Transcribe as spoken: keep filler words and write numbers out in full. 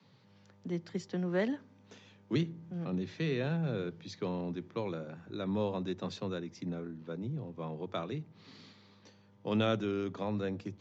Des tristes nouvelles ? Oui, mmh. en effet, hein, puisqu'on déplore la, la mort en détention d'Alexis Navalny, on va en reparler. On a de grandes inquiétudes